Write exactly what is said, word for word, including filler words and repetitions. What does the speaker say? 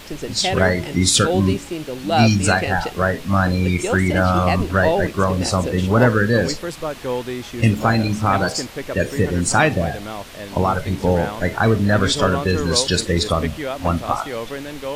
That's tenor, right. And these certain needs the I have, right? Money, freedom, right? Like growing something, whatever it is. Goldie, and finding products that fit inside that. A lot of people, like I would never start a business just based on one product.